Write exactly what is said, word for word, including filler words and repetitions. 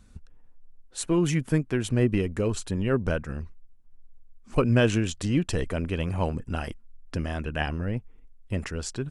Suppose you think there's maybe a ghost in your bedroom. What measures do you take on getting home at night? Demanded Amory, interested.